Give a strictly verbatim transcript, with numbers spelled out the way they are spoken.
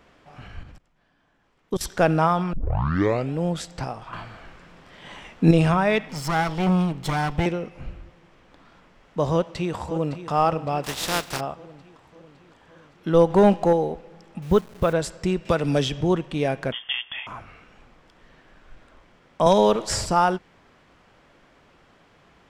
उसका नाम यूनुस था। निहायत ज़ालिम जाबिर, बहुत ही खूनखार बादशाह था। लोगों को बुत परस्ती पर मजबूर किया करता था और साल